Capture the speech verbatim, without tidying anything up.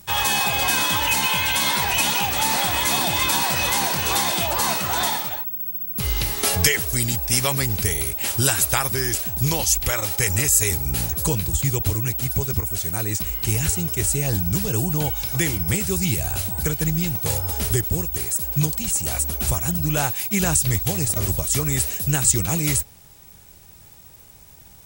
Definitivamente, las tardes nos pertenecen. Conducido por un equipo de profesionales que hacen que sea el número uno del mediodía. Entretenimiento, deportes, noticias, farándula y las mejores agrupaciones nacionales